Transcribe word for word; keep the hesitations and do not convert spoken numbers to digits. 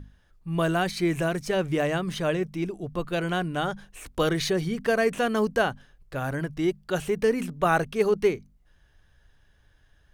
मला शेजारच्या व्यायामशाळेतील उपकरणांना स्पर्शही करायचा नव्हता कारण ते कसेतरीच बारके होते.